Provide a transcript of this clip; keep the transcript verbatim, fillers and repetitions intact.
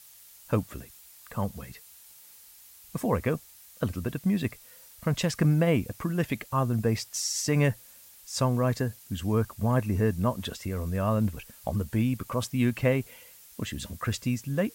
Hopefully. Can't wait. Before I go, a little bit of music. Francesca May, a prolific Ireland-based singer, songwriter, whose work widely heard not just here on the island, but on the Beeb across the U K. Well, she was on Christie's late